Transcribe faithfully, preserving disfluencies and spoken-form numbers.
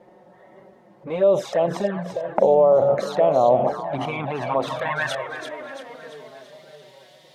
Niels Stenson, or Steno, became his most famous